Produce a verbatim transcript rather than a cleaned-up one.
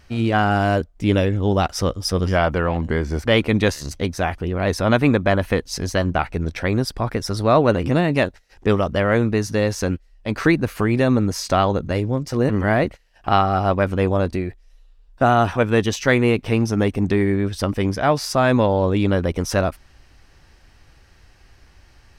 uh, you know, all that sort of, sort of yeah, their own business. They can just, exactly, right? So, and I think the benefits is then back in the trainers' pockets as well, where they can uh, get build up their own business and, and create the freedom and the style that they want to live, mm. right? Uh, whether they want to do, uh, whether they're just training at King's and they can do some things outside, or, you know, they can set up